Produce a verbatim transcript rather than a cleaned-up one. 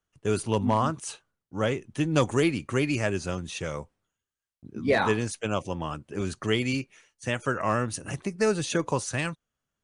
There was Lamont, mm-hmm. right? Didn't know Grady. Grady had his own show. Yeah. They didn't spin off Lamont. It was Grady, Sanford Arms, and I think there was a show called Sanford.